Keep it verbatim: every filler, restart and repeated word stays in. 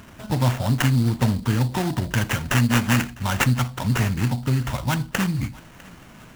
嗰個罕見互動具有高度嘅象徵意義，邁先得感謝美國對台灣專員